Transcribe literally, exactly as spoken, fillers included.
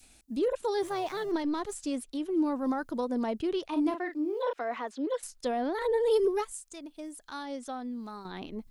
Beautiful as I am, my modesty is even more remarkable than my beauty, and never, never has Mister Lanolin rested his eyes on mine.